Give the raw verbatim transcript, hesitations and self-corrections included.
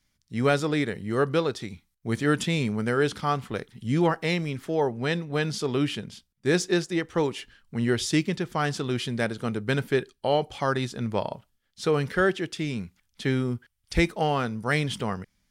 You as a leader, your ability with your team when there is conflict, you are aiming for win-win solutions. This is the approach when you're seeking to find a solution that is going to benefit all parties involved. So encourage your team to take on brainstorming,